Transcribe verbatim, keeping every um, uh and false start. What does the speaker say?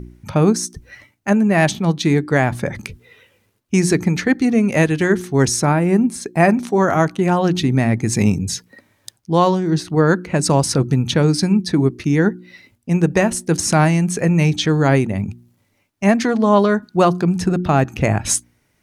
Post and the National Geographic. He's a contributing editor for Science and for Archaeology magazines. Lawler's work has also been chosen to appear in the Best of Science and Nature Writing. Andrew Lawler, welcome to the podcast.